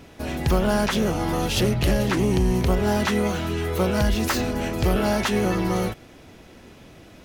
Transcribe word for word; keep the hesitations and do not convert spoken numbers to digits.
Bọ́lájí ọmọ ṣe kẹ́ni, Bọ́lájí wá, Bọ́lájí tí, Bọ́lájí ọmọ.